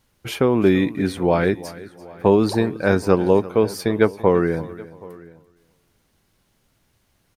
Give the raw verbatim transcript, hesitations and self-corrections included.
Marshall Lee is white, posing as a local Singaporean.